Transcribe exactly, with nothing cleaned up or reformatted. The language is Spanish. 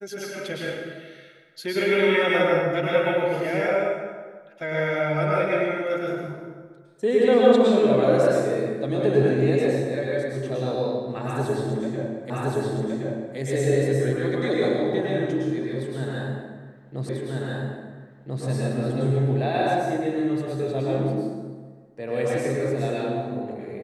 Escuchar. Sí, yo creo que voy a darme una poco ojeada hasta la banda que me gusta. Sí, claro, mucho menos, la verdad es que también te deberías de haber escuchado más de su música, más de su música. Ese es ese proyecto que digo, tampoco tiene muchos videos, es una, no sé, es una, no sé, no es muy popular, sí tiene unos cuantos álbumes, pero ese creo que es el álbum como que